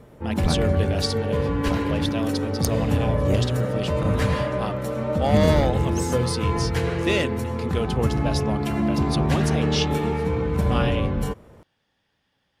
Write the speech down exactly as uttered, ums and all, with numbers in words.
my conservative okay. estimate of like lifestyle expenses I want to have yeah. just for inflation. Um, all of the proceeds then can go towards the best long-term investment. So once I achieve my